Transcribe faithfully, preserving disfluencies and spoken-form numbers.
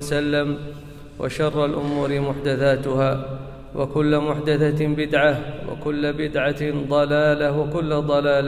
وسلم وشر الأمور محدثاتها وكل محدثة بدعة وكل بدعة ضلالة وكل ضلالة